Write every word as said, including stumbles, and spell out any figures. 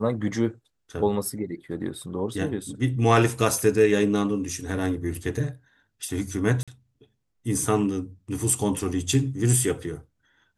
azından gücü Tabii. olması gerekiyor diyorsun. Doğru Yani söylüyorsun. bir muhalif gazetede yayınlandığını düşün herhangi bir ülkede. İşte hükümet insanlığın nüfus kontrolü için virüs yapıyor.